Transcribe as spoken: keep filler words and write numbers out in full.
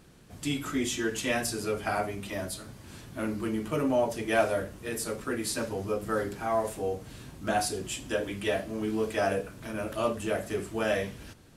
decrease your chances of having cancer. And when you put them all together, it's a pretty simple but very powerful message that we get when we look at it in an objective way.